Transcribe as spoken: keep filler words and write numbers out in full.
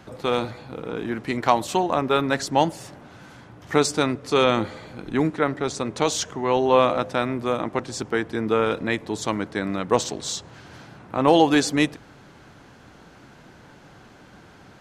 The uh, European Council, and then next month President uh, Juncker and President Tusk will uh, attend uh, and participate in the NATO summit in uh, Brussels. And all of these meetings